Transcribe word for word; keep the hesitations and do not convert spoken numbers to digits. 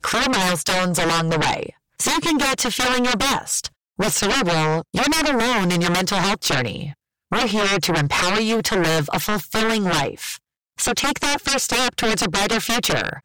clear milestones along the way, so you can get to feeling your best. With Cerebral, you're not alone in your mental health journey. We're here to empower you to live a fulfilling life. So take that first step towards a brighter future